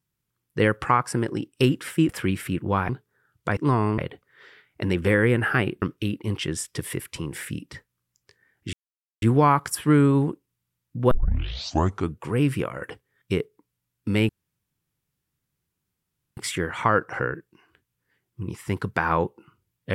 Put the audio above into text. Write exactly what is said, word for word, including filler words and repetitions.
They are approximately eight feet, three feet wide by long, and they vary in height from eight inches to fifteen feet. As you walk through what's like a graveyard, it makes your heart hurt when you think about